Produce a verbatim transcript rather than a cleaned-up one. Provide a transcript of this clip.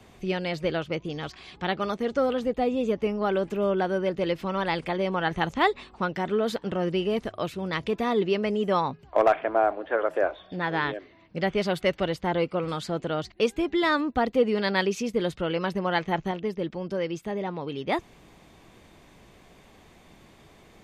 de los vecinos. Para conocer todos los detalles ya tengo al otro lado del teléfono al alcalde de Moralzarzal, Juan Carlos Rodríguez Osuna. ¿Qué tal? Bienvenido. Hola, Gemma, muchas gracias. Nada. Gracias a usted por estar hoy con nosotros. Este plan parte de un análisis de los problemas de Moralzarzal desde el punto de vista de la movilidad.